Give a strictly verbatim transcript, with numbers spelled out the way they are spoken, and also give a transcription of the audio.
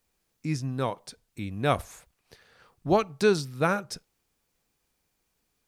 is not enough. What does that